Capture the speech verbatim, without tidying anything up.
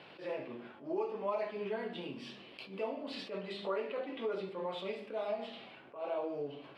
Por exemplo, o outro mora aqui nos Jardins. Então o sistema Discord captura as informações e traz para o